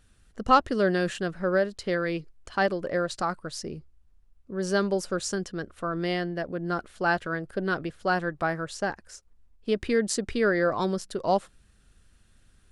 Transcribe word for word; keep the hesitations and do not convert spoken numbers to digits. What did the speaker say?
The popular notion of hereditary titled aristocracy resembles her sentiment for a man that would not flatter and could not be flattered by her sex. He appeared superior almost to all